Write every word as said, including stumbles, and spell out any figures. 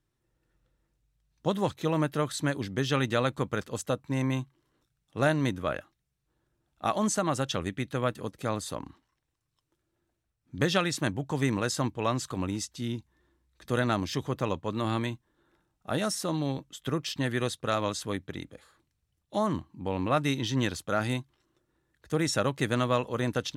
Po dvoch kilometroch sme už bežali ďaleko pred ostatnými, len my dvaja. A on sa ma začal vypytovať, odkiaľ som. Bežali sme bukovým lesom po lanskom lístí, ktoré nám šuchotalo pod nohami, a ja som mu stručne vyrozprával svoj príbeh. On bol mladý inžinier z Prahy, ktorý sa roky venoval orientačnému